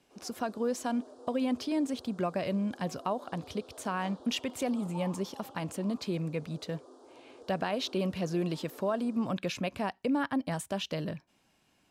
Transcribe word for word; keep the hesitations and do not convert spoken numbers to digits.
zu vergrößern, orientieren sich die BloggerInnen also auch an Klickzahlen und spezialisieren sich auf einzelne Themengebiete. Dabei stehen persönliche Vorlieben und Geschmäcker immer an erster Stelle.